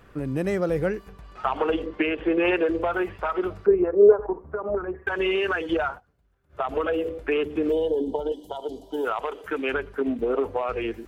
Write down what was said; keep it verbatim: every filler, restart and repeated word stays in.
நினைவலைகள். தமிழை பேசினேன் என்பதை தவிர்த்து என்ன குற்றம் நினைத்தனேன் ஐயா. தமிழை பேசினேன் என்பதை தவிர்த்து அவருக்கும் எனக்கும் வேறுபாடு இது.